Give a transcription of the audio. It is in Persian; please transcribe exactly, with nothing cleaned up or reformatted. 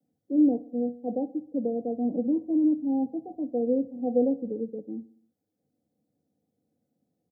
این نقطه هدفی که باید از آن عبور کنیم و توسط قضاوی تحولاتی به وجود آمد.